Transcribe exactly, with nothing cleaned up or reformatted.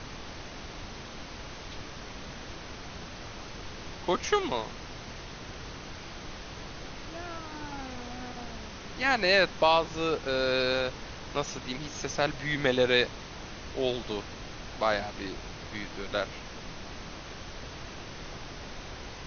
Koçu mu? Yani evet, bazı e, nasıl diyeyim, hissesel büyümeleri oldu. Bayağı bir büyüdüler.